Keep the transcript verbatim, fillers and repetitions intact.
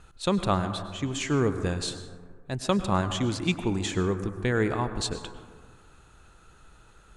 Sometimes she was sure of this, and sometimes she was equally sure of the very opposite.